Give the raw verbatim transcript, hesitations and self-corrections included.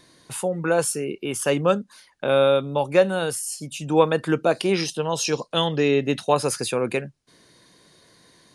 fond, Blas et, et Simon. Euh, Morgan, si tu dois mettre le paquet justement sur un des, des trois, ça serait sur lequel ?